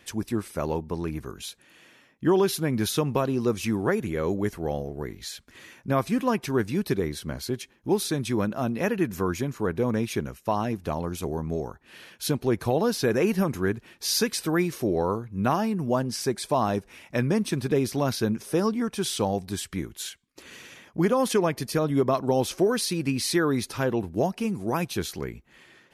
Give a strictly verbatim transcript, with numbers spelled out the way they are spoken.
with your fellow believers. You're listening to Somebody Loves You Radio with Raul Ries. Now, if you'd like to review today's message, we'll send you an unedited version for a donation of five dollars or more. Simply call us at eight hundred, six three four, nine one six five and mention today's lesson, Failure to Solve Disputes. We'd also like to tell you about Raul's four C D series titled Walking Righteously.